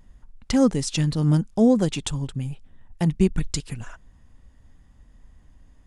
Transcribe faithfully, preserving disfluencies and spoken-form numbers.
Tell this gentleman all that you told me, and be particular."